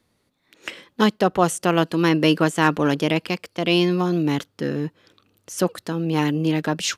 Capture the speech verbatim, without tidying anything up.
Nagy tapasztalatom ebbe igazából a gyerekek terén van, mert ö, szoktam járni legalábbis